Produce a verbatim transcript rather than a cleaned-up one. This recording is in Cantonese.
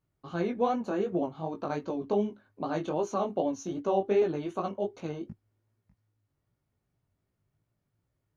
喺灣仔皇后大道東買咗三磅士多啤梨返屋企